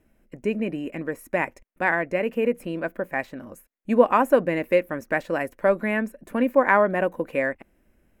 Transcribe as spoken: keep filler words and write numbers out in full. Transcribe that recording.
dignity, and respect by our dedicated team of professionals. You will also benefit from specialized programs, twenty-four hour medical care,